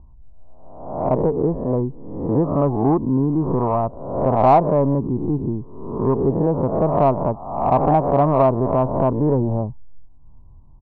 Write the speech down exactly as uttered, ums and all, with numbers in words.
ਅਤੇ ਇਸ ਲਈ ਇਸ ਮਜ਼ਬੂਤ ਨੀਂਹ ਦੀ ਸ਼ੁਰੂਆਤ ਸਰਦਾਰ ਸਾਹਿਬ ਨੇ ਕੀਤੀ ਸੀ, ਜੋ ਪਿਛਲੇ ਸੱਤਰ ਸਾਲ ਤੱਕ ਆਪਣਾ ਕ੍ਰਮਵਾਰ ਵਿਕਾਸ ਕਰਦੀ ਰਹੀ ਹੈ।